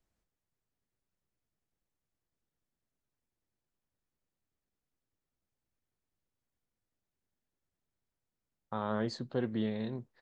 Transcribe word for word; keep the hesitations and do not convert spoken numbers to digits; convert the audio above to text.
Ay, súper bien.